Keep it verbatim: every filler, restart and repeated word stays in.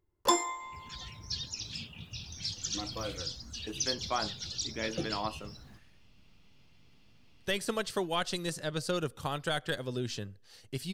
My pleasure. It's been fun. You guys have been awesome. Thanks so much for watching this episode of Contractor Evolution. If you